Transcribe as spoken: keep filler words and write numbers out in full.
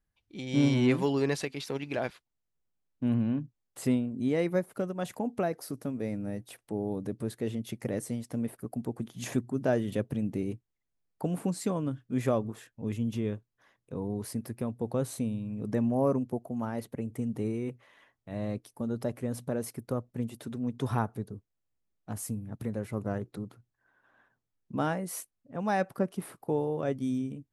e Uhum. evoluiu nessa questão de gráfico. Uhum, sim, e aí vai ficando mais complexo também, né? Tipo, depois que a gente cresce, a gente também fica com um pouco de dificuldade de aprender como funciona os jogos hoje em dia. Eu sinto que é um pouco assim, eu demoro um pouco mais para entender, é, que quando eu tá criança parece que tu aprende tudo muito rápido, assim, aprender a jogar e tudo. Mas é uma época que ficou ali.